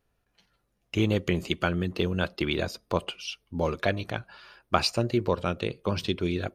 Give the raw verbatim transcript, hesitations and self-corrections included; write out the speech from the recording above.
Tiene principalmente una actividad post-volcánica bastante importante, constituida